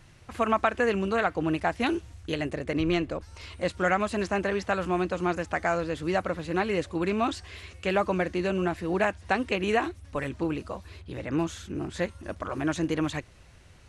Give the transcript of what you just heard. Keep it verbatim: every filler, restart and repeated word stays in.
Forma parte del mundo de la comunicación y el entretenimiento. Exploramos en esta entrevista los momentos más destacados de su vida profesional y descubrimos que lo ha convertido en una figura tan querida por el público. Y veremos, no sé, por lo menos sentiremos aquí